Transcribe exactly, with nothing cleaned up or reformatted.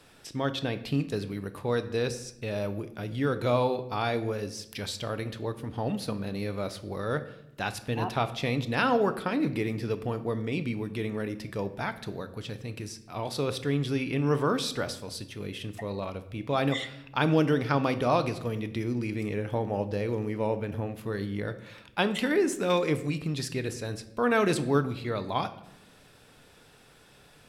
It's March nineteenth as we record this. Uh, a year ago, I was just starting to work from home, so many of us were. That's been yeah. a tough change. Now we're kind of getting to the point where maybe we're getting ready to go back to work, which I think is also a strangely in reverse stressful situation for a lot of people. I know I'm wondering how my dog is going to do leaving it at home all day when we've all been home for a year. I'm curious, though, if we can just get a sense. Burnout is a word we hear a lot.